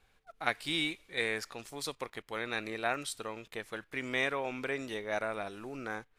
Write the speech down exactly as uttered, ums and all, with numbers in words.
Aquí eh, es confuso porque ponen a Neil Armstrong, que fue el primer hombre en llegar a la luna,